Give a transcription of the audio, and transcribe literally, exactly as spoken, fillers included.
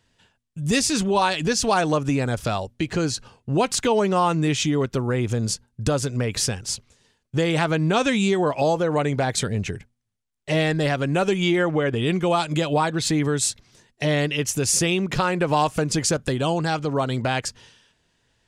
This is why this is why I love the N F L, because what's going on this year with the Ravens doesn't make sense. They have another year where all their running backs are injured. And they have another year where they didn't go out and get wide receivers. And it's the same kind of offense, except they don't have the running backs.